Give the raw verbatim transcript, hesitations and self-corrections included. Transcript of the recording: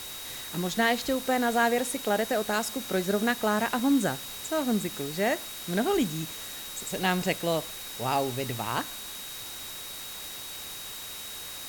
A možná ještě úplně na závěr si kladete otázku, proč zrovna Klára a Honza. Co, Honziku, že? Mnoho lidí se nám řeklo, wow, vy dva?